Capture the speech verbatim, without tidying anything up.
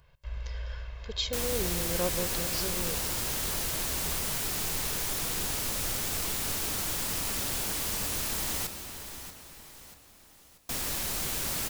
почему у меня не работает звук?